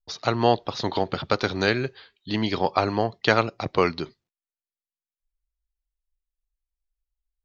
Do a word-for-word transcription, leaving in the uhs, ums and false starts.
Allemande par son grand-père paternel, l'immigrant allemand Karl Appold.